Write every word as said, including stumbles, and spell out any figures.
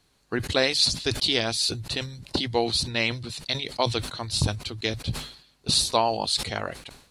Replace the T S in Tim Tebow's name with any other constant to get a Star Wars character.